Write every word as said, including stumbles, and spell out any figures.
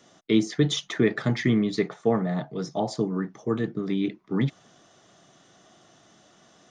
A switch to a country music format was also reportedly briefly considered.